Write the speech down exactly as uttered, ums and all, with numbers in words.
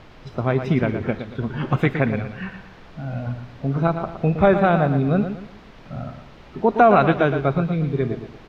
화이팅이라니까 좀 어색하네요. 어, 공팔사 하나님은 어, 꽃다운 아들딸들과 선생님들의